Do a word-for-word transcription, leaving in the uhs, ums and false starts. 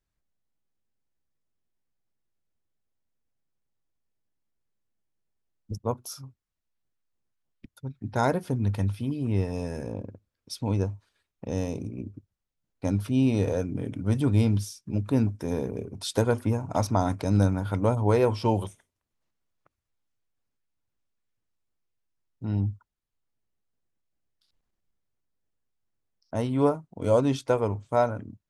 بالظبط. انت عارف ان كان في آه، اسمه ايه ده، آه، كان في آه، الفيديو جيمز ممكن ت- تشتغل فيها. اسمع عن الكلام ده، ان خلوها هواية وشغل. مم. ايوه، ويقعدوا يشتغلوا فعلا.